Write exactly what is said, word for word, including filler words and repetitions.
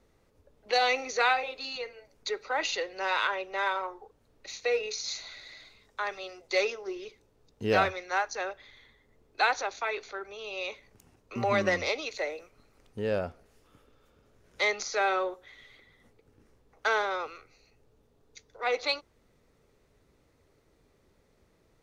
the anxiety and depression that I now face, I mean, daily. Yeah. I mean, that's a, that's a fight for me more mm-hmm. than anything. Yeah. And so, um, I think